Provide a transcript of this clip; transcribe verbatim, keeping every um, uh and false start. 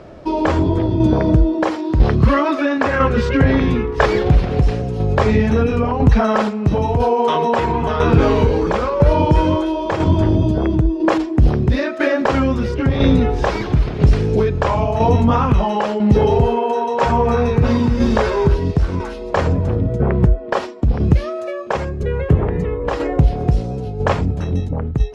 Cruising down the street in a long convoy. I'm in my low, low, dipping through the streets with all my homeboys.